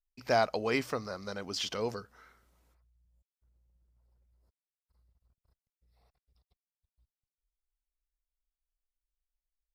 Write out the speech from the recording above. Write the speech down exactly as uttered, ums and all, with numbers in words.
that away from them, then it was just over.